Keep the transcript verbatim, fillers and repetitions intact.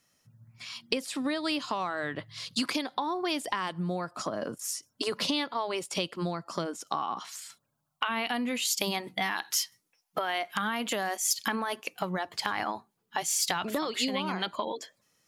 It's really hard. You can always add more clothes. You can't always take more clothes off. I understand that, but I just, I'm like a reptile. I stop no, functioning in the cold.